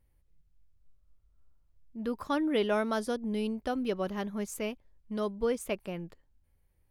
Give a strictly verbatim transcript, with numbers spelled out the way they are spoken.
দুখন ৰে'লৰ মাজত নূন্যতম ব্যৱধান হৈছে নব্বৈ ছেকেণ্ড।